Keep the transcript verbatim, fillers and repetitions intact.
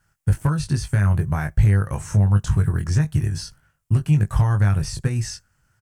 The first is founded by a pair of former Twitter executives looking to carve out a space